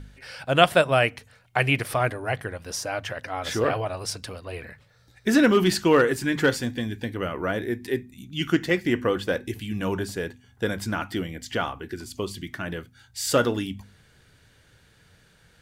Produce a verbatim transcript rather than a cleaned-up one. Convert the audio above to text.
Enough that like I need to find a record of this soundtrack. Honestly, sure. I want to listen to it later. Isn't a movie score? It's an interesting thing to think about, right? It, it, you could take the approach that if you notice it, then it's not doing its job because it's supposed to be kind of subtly